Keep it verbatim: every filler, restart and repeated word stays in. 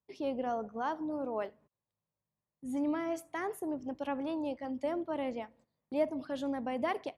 я играла главную роль. Занимаясь танцами в направлении контемпорари, летом хожу на байдарке,